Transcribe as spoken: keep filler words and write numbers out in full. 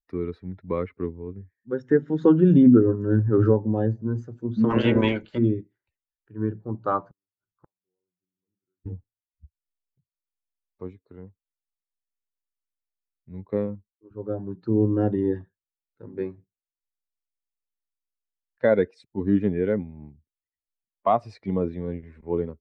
Eu sou muito baixo pra vôlei. Mas tem a função de líbero, né? Eu jogo mais nessa função de meio que primeiro contato. Pode crer. Nunca. Vou jogar muito na areia também. Cara, é que tipo, o Rio de Janeiro é. Passa esse climazinho de vôlei na